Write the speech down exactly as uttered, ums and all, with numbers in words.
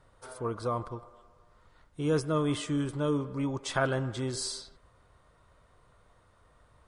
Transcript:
for example. He has no issues, no real challenges.